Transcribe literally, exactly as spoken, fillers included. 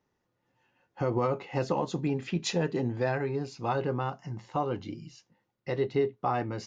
Her work has also been featured in various Valdemar anthologies edited by Ms.